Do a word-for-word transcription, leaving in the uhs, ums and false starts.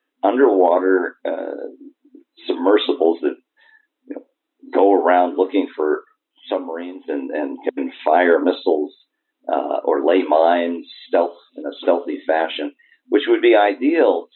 underwater uh, submersibles that you know, go around looking for submarines and, and can fire missiles uh, or lay mines stealth in a stealthy fashion, which would be ideal